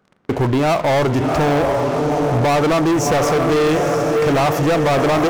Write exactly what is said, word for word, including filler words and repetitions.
खुडियां और जिथों बादलों की सियासत के खिलाफ या बादलों के